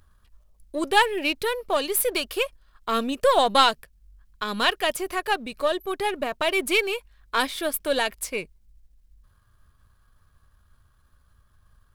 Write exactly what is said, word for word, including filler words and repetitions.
উদার return policy দেখে আমি তো অবাক! আমার কাছে থাকা বিকল্পটার ব্যাপারে জেনে আশ্বস্ত লাগছে।